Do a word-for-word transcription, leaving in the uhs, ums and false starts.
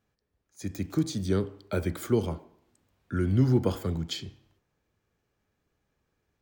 C'était quotidien avec Flora, le nouveau parfum Gucci.